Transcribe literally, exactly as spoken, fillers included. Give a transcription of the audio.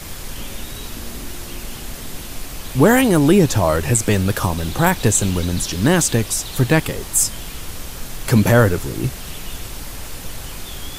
Wearing a leotard has been the common practice in women's gymnastics for decades. Comparatively,